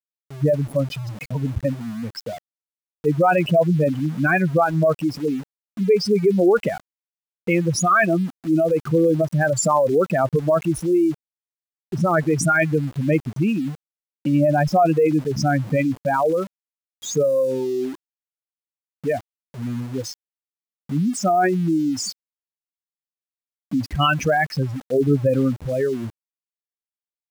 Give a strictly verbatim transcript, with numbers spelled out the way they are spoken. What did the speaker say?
Devin Funchess and Kelvin Benjamin mixed up. They brought in Kelvin Benjamin. Niners brought in Marquise Lee. And basically give him a workout. And to sign him, you know, they clearly must have had a solid workout. But Marquise Lee, it's not like they signed him to make the team. And I saw today that they signed Benny Fowler. So, yeah. I mean, just, when you sign these, these contracts as an older veteran player with